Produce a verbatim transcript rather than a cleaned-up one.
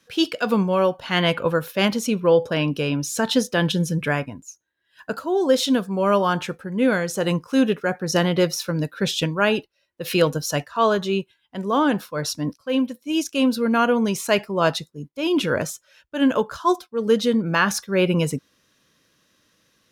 peak of a moral panic over fantasy role-playing games such as Dungeons and Dragons. A coalition of moral entrepreneurs that included representatives from the Christian right, the field of psychology, and law enforcement claimed that these games were not only psychologically dangerous, but an occult religion masquerading as a